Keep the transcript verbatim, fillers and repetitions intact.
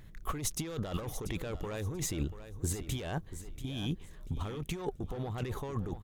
খ্ৰীষ্টীয় দ্বাদশ শতিকাৰ পৰাই হৈছিল, যেতিয়া ই ভাৰতীয় উপমহাদেশৰ